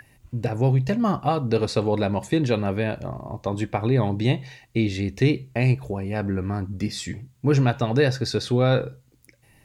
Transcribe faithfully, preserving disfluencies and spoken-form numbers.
d'avoir eu tellement hâte de recevoir de la morphine, j'en avais entendu parler en bien, et j'ai été incroyablement déçu. Moi, je m'attendais à ce que ce soit